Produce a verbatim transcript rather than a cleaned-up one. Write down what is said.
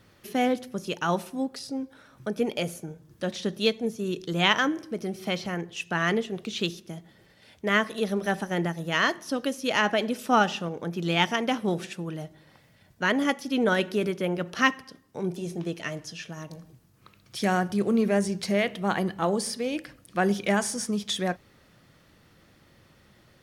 Feld, wo sie aufwuchsen, und in Essen. Dort studierten sie Lehramt mit den Fächern Spanisch und Geschichte. Nach ihrem Referendariat zog es sie aber in die Forschung und die Lehre an der Hochschule. Wann hat sie die Neugierde denn gepackt, um diesen Weg einzuschlagen? Tja, die Universität war ein Ausweg, weil ich erstens nicht schwer